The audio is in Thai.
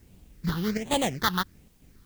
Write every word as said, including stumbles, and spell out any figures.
เดี๋ยววันนี้ขนมกลับมา